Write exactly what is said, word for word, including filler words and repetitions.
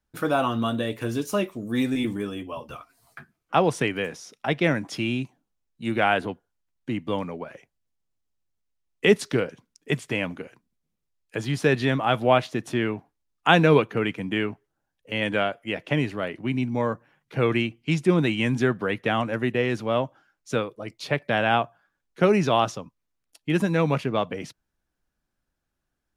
for that on Monday because it's like really, really well done. I will say this. I guarantee you guys will be blown away. It's good. It's damn good. As you said, Jim, I've watched it too. I know what Cody can do. And uh, yeah, Kenny's right. We need more Cody. He's doing the Yinzer breakdown every day as well. So like, check that out. Cody's awesome. He doesn't know much about baseball.